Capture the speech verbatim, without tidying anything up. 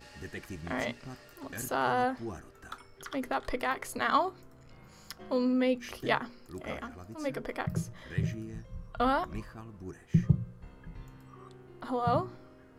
Alright, let's, uh, let's make that pickaxe now. We'll make, yeah, yeah, yeah. We'll make a pickaxe. Uh, hello?